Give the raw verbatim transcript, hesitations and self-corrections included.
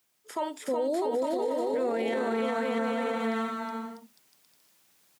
phong phú, phong phú rồi, rồi, rồi, rồi, rồi.